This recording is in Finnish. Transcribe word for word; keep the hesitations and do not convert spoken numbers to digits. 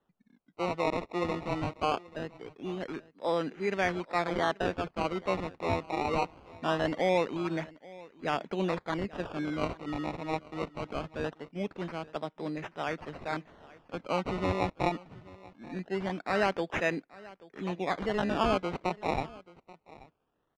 puheenvuorossa kuulin sen, että, että on hirveä hikari jää pelkästään vitoset valtaa ja mä olen all in. Ja tunnustan itsessäni myöskin nämä samat puutteet, että muutkin saattavat tunnistaa itsessään. Että on se sellaista niin sen ajatuksen, niin kuin sellainen ajatustapa,